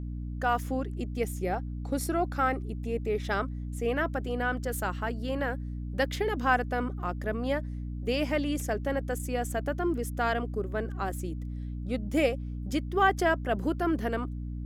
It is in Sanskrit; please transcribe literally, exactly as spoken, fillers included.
काफूर् इत्यस्य, खुसरो खान् इत्येतेषां सेनापतीनां च साहाय्येन दक्षिणभारतम् आक्रम्य देहली सल्तनतस्य सततं विस्तारं कुर्वन् आसीत्, युद्धे जित्वा च प्रभूतं धनं